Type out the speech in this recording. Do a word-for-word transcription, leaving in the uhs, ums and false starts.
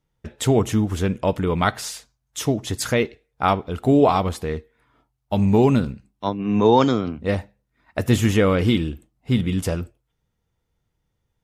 toogtyve procent oplever maks to til tre ar- gode arbejdsdage om måneden. Om måneden? Ja, altså det synes jeg jo er helt, helt vildt tal.